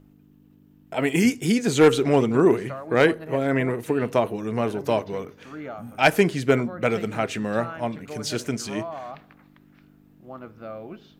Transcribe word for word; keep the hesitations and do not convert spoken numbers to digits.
I mean, he, he deserves it more than Rui, right? Well, I mean, if we're going to talk about it, we might as well talk about it. I think he's been better than Hachimura on consistency. One of those.